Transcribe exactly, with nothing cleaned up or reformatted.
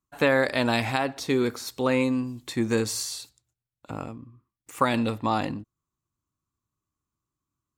there, and I had to explain to this um, friend of mine